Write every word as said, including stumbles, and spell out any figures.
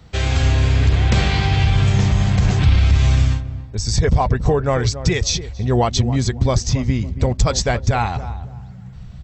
This is hip hop recording artist Ditch, and you're watching Music Plus T V. Don't touch that dial.